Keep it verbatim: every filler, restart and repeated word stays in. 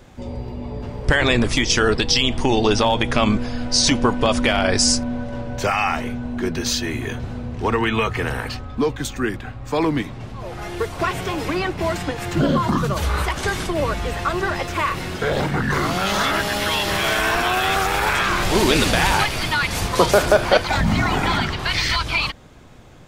Apparently in the future, the gene pool has all become super buff guys. Ty, good to see you. What are we looking at? Locust Raid. Follow me. Requesting reinforcements to the hospital. Sector four is under attack. Ooh, in the back.